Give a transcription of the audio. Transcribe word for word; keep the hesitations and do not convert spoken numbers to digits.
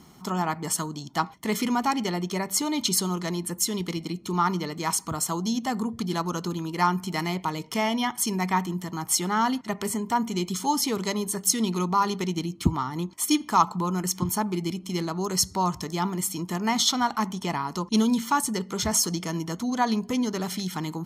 contro l'Arabia Saudita. Tra i firmatari della dichiarazione ci sono organizzazioni per i diritti umani della diaspora saudita, gruppi di lavoratori migranti da Nepal e Kenya, sindacati internazionali, rappresentanti dei tifosi e organizzazioni globali per i diritti umani. Steve Cockburn, responsabile diritti del lavoro e sport di Amnesty International, ha dichiarato: in ogni fase del processo di candidatura l'impegno della FIFA nei confronti